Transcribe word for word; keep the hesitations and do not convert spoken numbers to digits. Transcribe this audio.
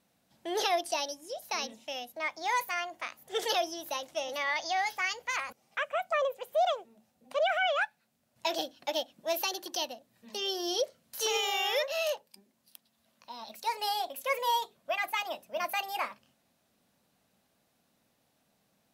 No, Johnny, you signed first. No, you signed first. No, you signed first. No, you signed first. Our group line is receding. Can you hurry up? Okay, okay, we'll sign it together. Three, two... Uh, excuse me, excuse me. We're not signing it. We're not signing either.